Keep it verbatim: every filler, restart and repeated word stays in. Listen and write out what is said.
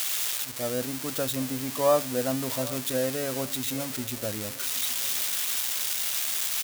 Eta berrikuntza zientifikoak berandu jasotzea ere egotzi zion fisikariak.